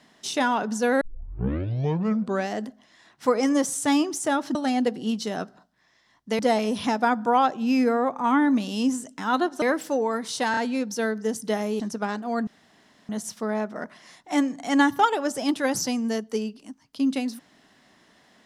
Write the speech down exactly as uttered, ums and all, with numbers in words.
shall observe bread, for in the same self land of Egypt, their day have I brought your armies out of. Therefore shall you observe this day by an ordinance forever. And and I thought it was interesting that the King James